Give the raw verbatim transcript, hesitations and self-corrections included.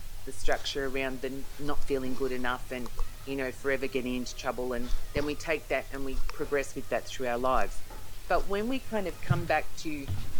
the structure around the not feeling good enough and, you know, forever getting into trouble, and then we take that and we progress with that through our lives. But when we kind of come back to